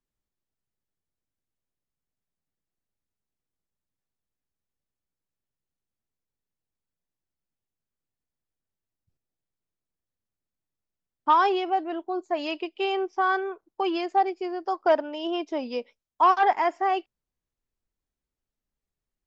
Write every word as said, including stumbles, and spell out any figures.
हाँ, ये बात बिल्कुल सही है, क्योंकि इंसान को ये सारी चीजें तो करनी ही चाहिए। और ऐसा है